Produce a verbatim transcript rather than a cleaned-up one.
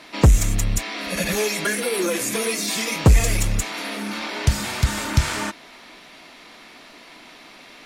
Hey baby, let's do this shit again.